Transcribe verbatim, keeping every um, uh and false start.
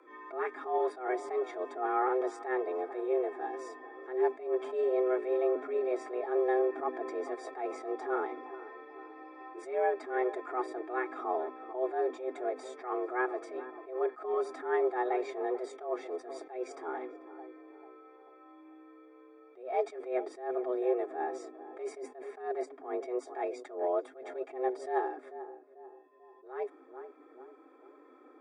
Black holes are essential to our understanding of the universe, and have been key in revealing previously unknown properties of space and time. Zero time to cross a black hole, although due to its strong gravity, it would cause time dilation and distortions of space-time. The edge of the observable universe, this is the furthest point in space towards which we can observe. Light, light, light.